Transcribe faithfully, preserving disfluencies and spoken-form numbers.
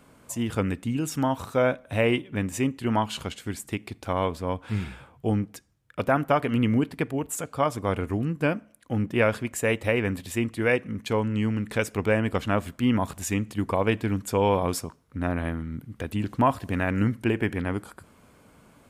Sie können Deals machen, hey, wenn du ein Interview machst, kannst du für das Ticket haben und so. Mhm. Und an diesem Tag hat meine Mutter Geburtstag gehabt, sogar eine Runde. Und ich habe euch wie gesagt, hey, wenn ihr das Interview habt mit John Newman, kein Problem, ich gehe schnell vorbei, mache das Interview, gehe wieder und so. Also, dann haben wir den Deal gemacht, ich bin dann nicht mehr geblieben, ich bin dann wirklich